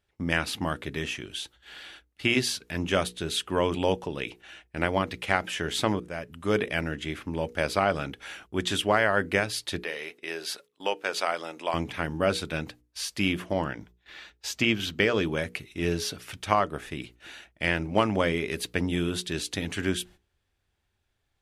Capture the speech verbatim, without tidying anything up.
mass market issues. Peace and justice grow locally, and I want to capture some of that good energy from Lopez Island, which is why our guest today is Lopez Island longtime resident Steve Horn. Steve's bailiwick is photography, and one way it's been used is to introduce